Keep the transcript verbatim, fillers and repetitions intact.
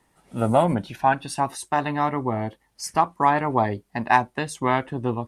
The moment you find yourself spelling out a word, stop right away and add this word to the vocabulary.